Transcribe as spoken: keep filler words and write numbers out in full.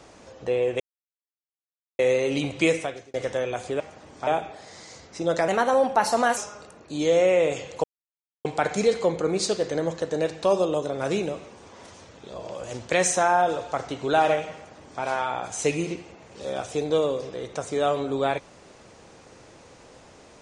de, de, de limpieza que tiene que tener la ciudad, sino que además damos un paso más y es compartir el compromiso que tenemos que tener todos los granadinos, las empresas, los particulares, para seguir eh, haciendo de esta ciudad un lugar